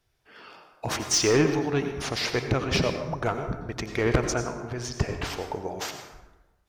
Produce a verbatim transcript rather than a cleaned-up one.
Offiziell wurde ihm verschwenderischer Umgang mit den Geldern seiner Universität vorgeworfen.